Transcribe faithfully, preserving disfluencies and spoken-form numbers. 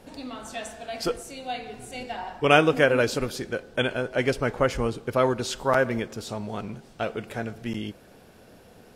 Cookie Monster, but I so, can see why you would say that. When I look at it, I sort of see that, and I guess my question was, if I were describing it to someone, it would kind of be